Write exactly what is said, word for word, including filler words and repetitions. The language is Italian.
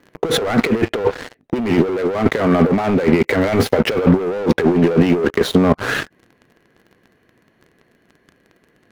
Questo va anche detto, qui mi ricollego anche a una domanda che mi hanno spacciata due volte, quindi la dico perché sono